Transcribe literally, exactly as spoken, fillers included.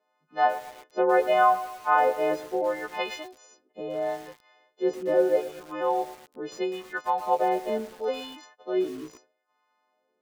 Okay. So right now, I ask for your patience, and just know that you will receive your phone call back, and please, please,